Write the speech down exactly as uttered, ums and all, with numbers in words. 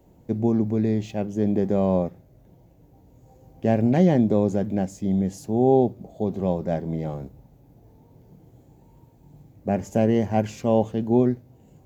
بلبل شب زنده دار. گر نیندازد نسیم صبح خود را در میان. بر سر هر شاخ گل